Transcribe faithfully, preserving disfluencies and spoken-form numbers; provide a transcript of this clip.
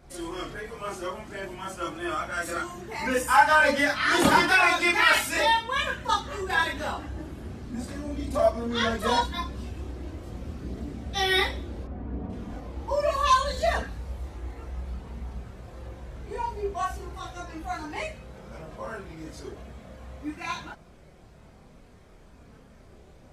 two hundred. Pay for myself. I'm paying for myself now. I gotta get out. Miss, I gotta get. I, I gotta get my shit. Man, where the fuck you gotta go? Miss, you don't be talking to me I'm like talking, that. And who the hell is you? You don't be busting the fuck up in front of me. I got a party to get to. You got my.